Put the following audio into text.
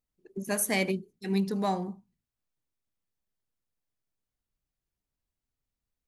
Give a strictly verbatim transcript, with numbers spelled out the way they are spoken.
essa série. É muito bom.